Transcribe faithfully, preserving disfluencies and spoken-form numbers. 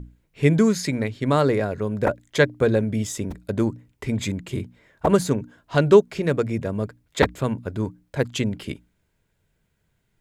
ꯍꯤꯟꯗꯨꯁꯤꯡꯅ ꯍꯤꯃꯥꯂꯌꯥꯔꯣꯝꯗ ꯆꯠꯄ ꯂꯝꯕꯤꯁꯤꯡ ꯑꯗꯨ ꯊꯤꯡꯖꯤꯟꯈꯤ ꯑꯃꯁꯨꯡ ꯍꯟꯗꯣꯛꯈꯤꯅꯕꯒꯤꯗꯃꯛ ꯆꯠꯐꯝ ꯑꯗꯨ ꯊꯠꯆꯤꯟꯈꯤ꯫